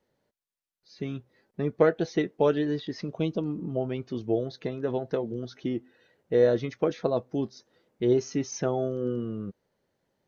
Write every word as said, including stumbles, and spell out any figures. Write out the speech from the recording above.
Sim, não importa se pode existir cinquenta momentos bons, que ainda vão ter alguns que é, a gente pode falar, putz, esses são.